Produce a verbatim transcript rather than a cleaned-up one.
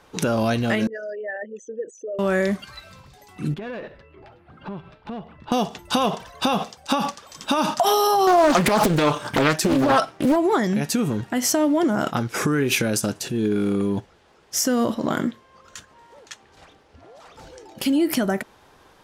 though, I know. I know, yeah, he's a bit slower. Get it! Ho, ho, ho, ho, ho, ho, ho! Oh! I got them though. I got two of them. What, what one? I got two of them. I saw one up. I'm pretty sure I saw two. So, hold on. Can you kill that guy?